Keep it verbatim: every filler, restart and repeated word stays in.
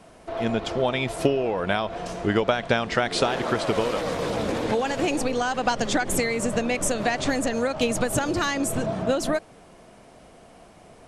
In the twenty-four. Now we go back down track side to Chris Devoto. Well, one of the things we love about the Truck Series is the mix of veterans and rookies, but sometimes th those rookies